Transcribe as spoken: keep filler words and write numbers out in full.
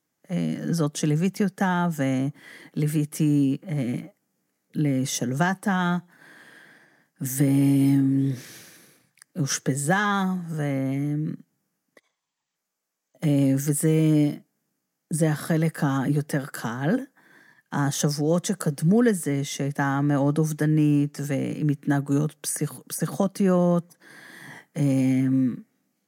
זאת שליוויתי אותה, וליוויתי לשלוותה, והושפזה, ו... וזה זה החלק היותר קל. השבועות שקדמו לזה, שהייתה מאוד אובדנית, ועם התנהגויות פסיכ... פסיכוטיות,